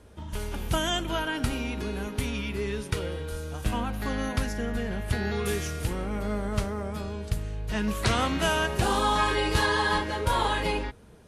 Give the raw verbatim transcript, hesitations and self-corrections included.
I find what I need when I read His word, a heart full of wisdom in a foolish world. And from the